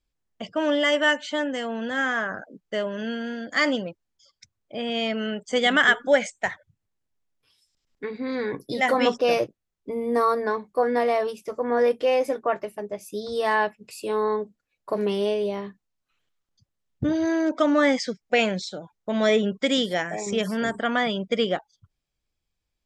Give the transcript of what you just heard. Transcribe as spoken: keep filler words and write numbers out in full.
Es como un live action de una, de un anime. Em, se llama Ujú, Apuesta. ujú. Y ¿La has como visto? que, no, no, como no la he visto, como de qué es el corte, fantasía, ficción, comedia, Mm, como de suspenso, como de intriga, sí, es una suspenso. trama de intriga.